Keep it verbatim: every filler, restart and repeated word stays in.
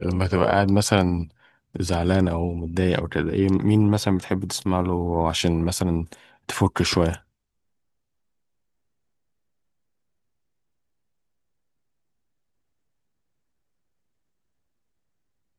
لما تبقى قاعد مثلا زعلان او متضايق او كده، ايه مين مثلا بتحب تسمع له عشان مثلا تفك شوية؟